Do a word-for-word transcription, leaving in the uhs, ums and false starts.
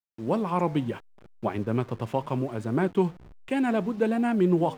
والعربية، وعندما تتفاقم أزماته كان لابد لنا من وقت